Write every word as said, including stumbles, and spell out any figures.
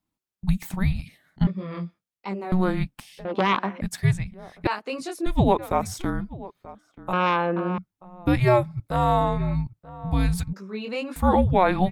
week three. Mm-hmm. And they're like, yeah, it's crazy. Yeah, things just move a lot faster. Um, but yeah, um, was grieving for a while